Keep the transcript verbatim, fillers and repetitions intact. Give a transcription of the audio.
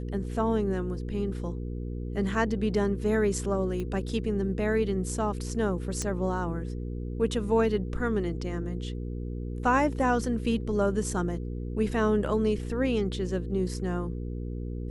and thawing them was painful, and had to be done very slowly by keeping them buried in soft snow for several hours, which avoided permanent damage. Five thousand feet below the summit, we found only three inches of new snow.